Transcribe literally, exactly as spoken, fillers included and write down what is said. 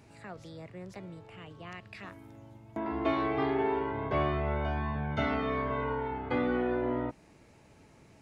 ข่าวดีเรื่องการมีทายาทค่ะ